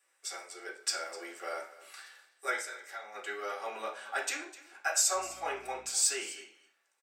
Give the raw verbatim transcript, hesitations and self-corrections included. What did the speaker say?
Sounds of it. Uh, we've, uh, like I said, I kind of want to do a home alone. I do at some point want to see